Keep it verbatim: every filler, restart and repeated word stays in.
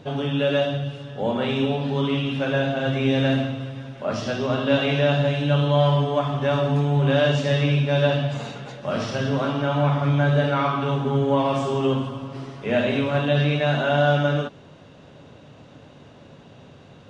مضل له ومن يضلل فلا هادي له وأشهد أن لا إله إلا الله وحده لا شريك له وأشهد أن محمدًا عبده ورسوله. يا أيها الذين آمنوا